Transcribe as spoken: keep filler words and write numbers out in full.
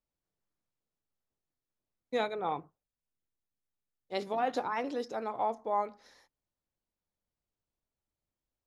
Ja, genau. Ja, ich wollte eigentlich dann noch aufbauen.